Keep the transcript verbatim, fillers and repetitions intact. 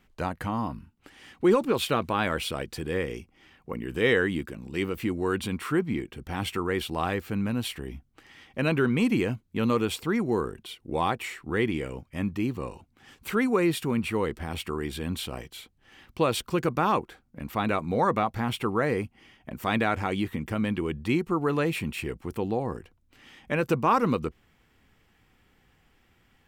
dot com. We hope you'll stop by our site today. When you're there, you can leave a few words in tribute to Pastor Ray's life and ministry. And under Media, you'll notice three words: Watch, Radio, and Devo. Three ways to enjoy Pastor Ray's insights. Plus, click About and find out more about Pastor Ray and find out how you can come into a deeper relationship with the Lord. And at the bottom of the